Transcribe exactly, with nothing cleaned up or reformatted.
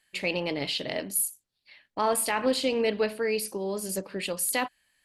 training initiatives. While establishing midwifery schools is a crucial step